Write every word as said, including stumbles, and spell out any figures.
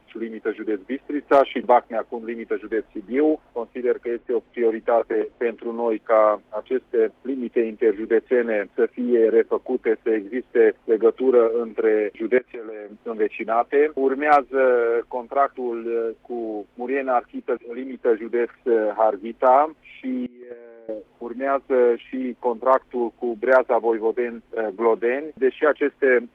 limită județ Bistrița și Bacne acum limită județ Sibiu. Consider că este o prioritate pentru noi ca aceste limite interjudețene să fie refăcute, să existe legătură între județele învecinate. Urmează contractul cu Muriena Archită, limită județ Harghita și urmează și contractul cu Breaza Voivodeni Glodeni. Deși aceste